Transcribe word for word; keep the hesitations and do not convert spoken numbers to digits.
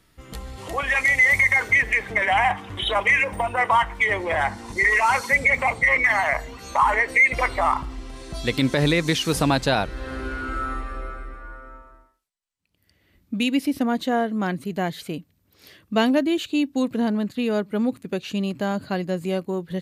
कुल जमीन एक एकड़ बीस डिसमिल है, सभी लोग बंदर बांट किए हुए हैं। गिरिराज सिंह के कब्जे में है साढ़े तीन कट्ठा। लेकिन पहले विश्व समाचार। बीबीसी समाचार मानसी दास से। बांग्लादेश की पूर्व प्रधानमंत्री और प्रमुख विपक्षी नेता खालिदा जिया को